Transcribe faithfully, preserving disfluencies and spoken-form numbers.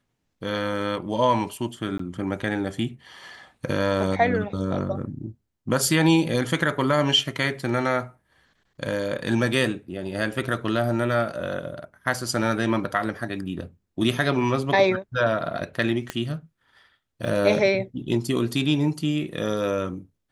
آه، وآه مبسوط في ال- في المكان اللي أنا فيه. طب آه، حلو ما شاء الله. آه، بس يعني الفكرة كلها مش حكاية إن أنا آه، المجال، يعني هي الفكرة كلها إن أنا آه، حاسس إن أنا دايما بتعلم حاجة جديدة. ودي حاجة بالمناسبة كنت ايوه. عايز أكلمك فيها. ايه آه، هي؟ أنتي قلتي لي إن أنتي